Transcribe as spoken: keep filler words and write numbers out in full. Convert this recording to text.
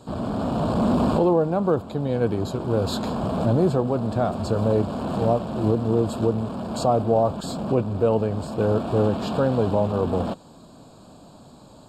Well, there were a number of communities at risk, and these are wooden towns. They're made a lot of wooden roofs, wooden sidewalks, wooden buildings. They're, they're extremely vulnerable.